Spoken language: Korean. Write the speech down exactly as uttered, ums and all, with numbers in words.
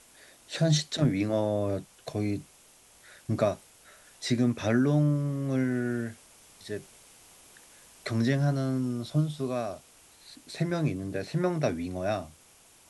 현 시점 윙어 거의 그러니까 지금 발롱을 이제 경쟁하는 선수가 세 명이 있는데 세 명 다 윙어야.